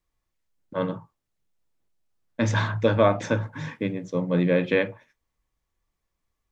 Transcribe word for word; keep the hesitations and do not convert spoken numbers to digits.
No, no. Esatto, hai fatto. Quindi insomma ti piace.